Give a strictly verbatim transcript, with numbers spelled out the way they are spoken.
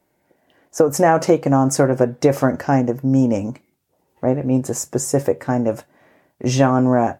So it's now taken on sort of a different kind of meaning, right? It means a specific kind of genre